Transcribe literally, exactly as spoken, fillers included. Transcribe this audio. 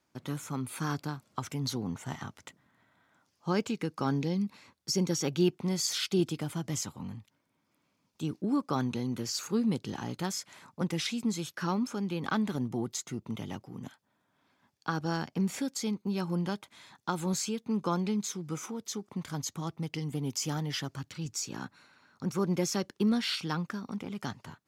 vom Vater auf den Sohn vererbt. Heutige Gondeln sind das Ergebnis stetiger Verbesserungen. Die Urgondeln des Frühmittelalters unterschieden sich kaum von den anderen Bootstypen der Lagune. Aber im vierzehnten Jahrhundert avancierten Gondeln zu bevorzugten Transportmitteln venezianischer Patrizier und wurden deshalb immer schlanker und eleganter.